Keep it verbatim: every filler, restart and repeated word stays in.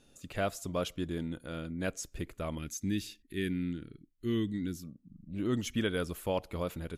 die Cavs zum Beispiel den äh, Nets-Pick damals nicht in irgendeine, irgendeinen Spieler, der sofort geholfen hätte,